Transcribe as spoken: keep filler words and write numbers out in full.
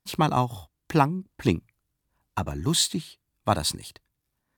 manchmal auch plang pling. Aber lustig war das nicht.